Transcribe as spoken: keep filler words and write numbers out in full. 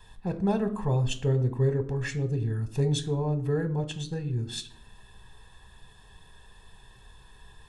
At Manor Cross, during the greater portion of the year, things go on very much as they used.